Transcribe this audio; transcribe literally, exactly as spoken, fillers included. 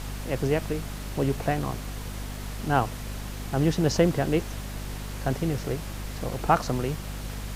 exactly what you plan on. Now, I'm using the same technique continuously, so approximately